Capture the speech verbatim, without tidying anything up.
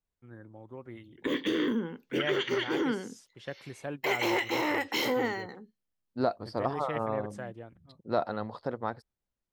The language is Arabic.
إن الموضوع بي... بيع- بينعكس بشكل سلبي على المذاكرة مش بشكل إيجابي. لا أنت إيه اللي بصراحة، شايف إن هي بتساعد يعني؟ اه لا أنا مختلف معاك.